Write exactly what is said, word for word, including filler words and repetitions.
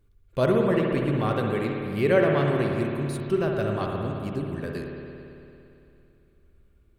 பருவமழை பெய்யும் மாதங்களில் ஏராளமானோரை ஈர்க்கும் சுற்றுலா தலமாகவும் இது உள்ளது.